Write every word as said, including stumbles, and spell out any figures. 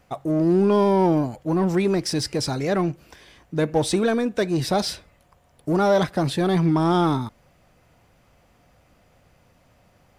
uno, unos remixes que salieron de posiblemente quizás una de las canciones más